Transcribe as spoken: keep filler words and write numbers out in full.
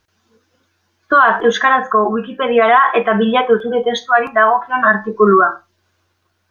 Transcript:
Zoaz euskarazko Wikipediara eta bilatu zure testuari dagokion artikulua.